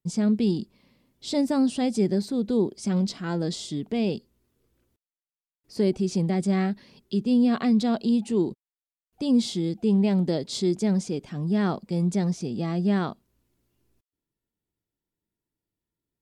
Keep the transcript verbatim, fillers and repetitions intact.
相比，肾脏衰竭的速度相差了十倍。所以提醒大家，一定要按照医嘱，定时定量的吃降血糖药跟降血压药。